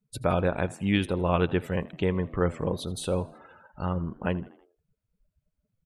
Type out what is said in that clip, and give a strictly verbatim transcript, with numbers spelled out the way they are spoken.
That's about it. I've used a lot of different gaming peripherals, and so um, I